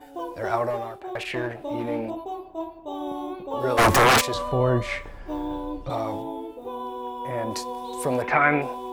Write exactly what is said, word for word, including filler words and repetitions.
They're out on our pasture eating really delicious forage. Um, and from the time